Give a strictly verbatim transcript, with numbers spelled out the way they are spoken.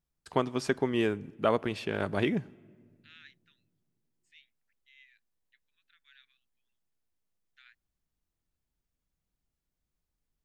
Quando você comia, dava pra encher a barriga? Ah, então, sim, porque eu, como eu trabalhava no tarde,